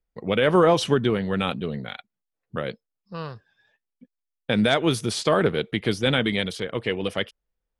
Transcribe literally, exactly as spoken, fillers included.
Whatever else we're doing, we're not doing that. Right. Hmm. And that was the start of it, because then I began to say, okay, well, if I